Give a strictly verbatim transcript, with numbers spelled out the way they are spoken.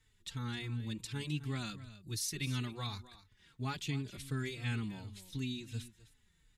Time when Tiny Grub was sitting on a rock, watching a furry animal flee the